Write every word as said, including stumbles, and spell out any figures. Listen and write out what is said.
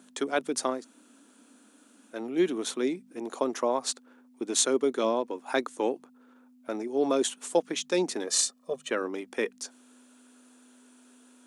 to advertise, and ludicrously in contrast with the sober garb of Hagthorpe and the almost foppish daintiness of Jeremy Pitt.